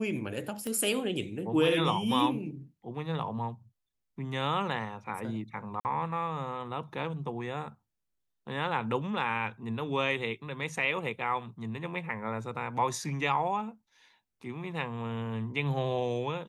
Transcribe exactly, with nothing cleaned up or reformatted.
Ui, mà để tóc xéo xéo để nhìn nó Ủa có quê nhớ lộn không? điên. Ủa có nhớ lộn không? Tôi nhớ là tại Sao? vì thằng đó nó ờ, lớp kế bên tôi á. Tôi nhớ là đúng là nhìn nó quê thiệt, nó mấy xéo thiệt không? Nhìn nó giống mấy thằng gọi là sao ta, boy xương gió á. Kiểu mấy thằng ờ, giang hồ á.